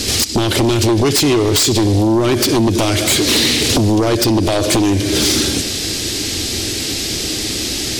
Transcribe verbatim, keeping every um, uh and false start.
Mark and Natalie Whitty are sitting right in the back, right on the balcony.